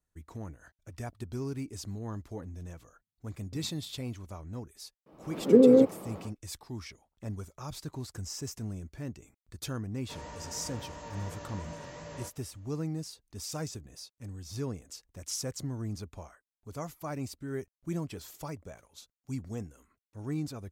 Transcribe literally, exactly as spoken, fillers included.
every corner, adaptability is more important than ever. When conditions change without notice, quick strategic thinking is crucial. And with obstacles consistently impending, determination is essential in overcoming them. It's this willingness, decisiveness, and resilience that sets Marines apart. With our fighting spirit, we don't just fight battles, we win them. Marines are the